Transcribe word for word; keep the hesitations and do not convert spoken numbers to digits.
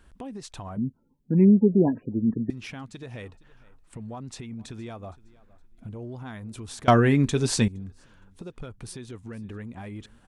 By this time, the news of the accident had been shouted ahead from one team to the other, and all hands were scurrying to the scene for the purposes of rendering aid